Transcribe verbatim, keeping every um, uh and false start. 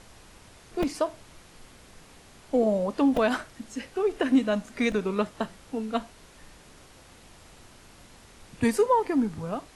또 있어? 어, 어떤 거야? 또 있다니 난 그게 더 놀랐다. 뭔가 뇌수막염이 뭐야?